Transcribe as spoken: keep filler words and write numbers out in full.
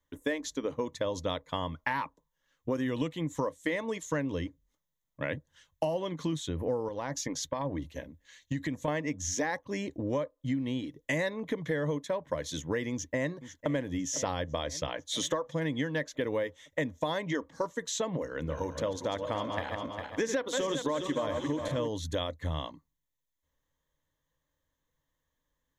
thanks to the Hotels dot com app. Whether you're looking for a family-friendly, right, all-inclusive or a relaxing spa weekend, you can find exactly what you need and compare hotel prices, ratings, and amenities side by side. So start planning your next getaway and find your perfect somewhere in the Hotels dot com app. This episode is brought to you by Hotels dot com.